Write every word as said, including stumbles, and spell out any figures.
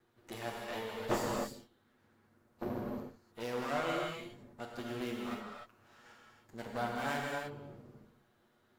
Etihad Airways E Y empat tujuh lima penerbangan